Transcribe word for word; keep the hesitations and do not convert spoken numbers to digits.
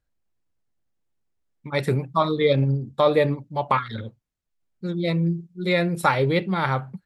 หมายถึงตอนเรียนตอนเรียนมปลายเหรอเรียนเรียนสายวิทย์มาครับ